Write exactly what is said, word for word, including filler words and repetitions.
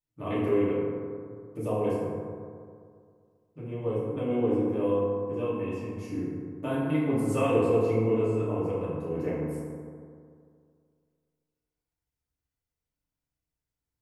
然后一堆人，不知道为什么。那边我也那边我也是比较比较没兴趣，但因我只知道有时候经过就是哦人很多这样子。